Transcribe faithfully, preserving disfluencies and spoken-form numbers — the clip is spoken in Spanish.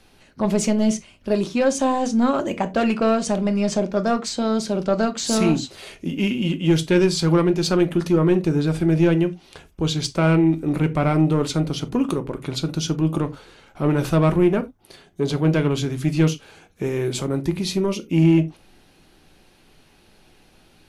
confesiones religiosas, ¿no? De católicos, armenios ortodoxos, ortodoxos... Sí, y, y, y ustedes seguramente saben que últimamente, desde hace medio año, pues están reparando el Santo Sepulcro, porque el Santo Sepulcro amenazaba ruina. Dense cuenta que los edificios eh, son antiquísimos y